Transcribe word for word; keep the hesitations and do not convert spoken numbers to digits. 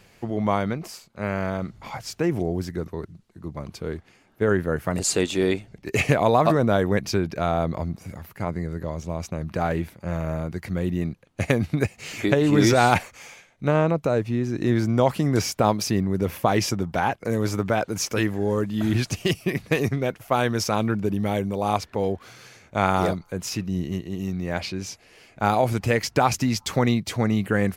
moments. Um, oh, Steve Waugh was a good, a good one too. Very, very funny. S C G. I loved oh. when they went to, um, I'm, I can't think of the guy's last name, Dave, uh, the comedian. And he Hughes? was, uh, no, not Dave Hughes. He was knocking the stumps in with the face of the bat. And it was the bat that Steve Waugh had used in that famous hundred that he made in the last ball um, yep. at Sydney in, in the Ashes. Uh, off the text, Dusty's twenty twenty grand